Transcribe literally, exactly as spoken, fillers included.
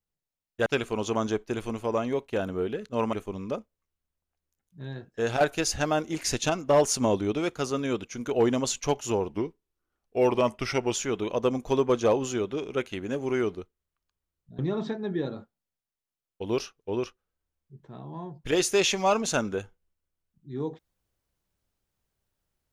Ya telefon o zaman cep telefonu falan yok yani böyle normal telefonundan. E, Evet. herkes hemen ilk seçen Dalsim'i alıyordu ve kazanıyordu. Çünkü oynaması çok zordu. Oradan tuşa basıyordu. Adamın kolu bacağı uzuyordu. Rakibine vuruyordu. Oynayalım seninle bir ara. Olur, olur. Tamam. PlayStation var mı sende? Yok.